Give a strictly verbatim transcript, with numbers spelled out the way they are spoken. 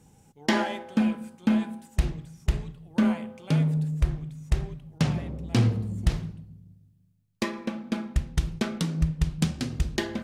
Right, left, left, foot, foot, right, left, foot, foot, right, left, foot.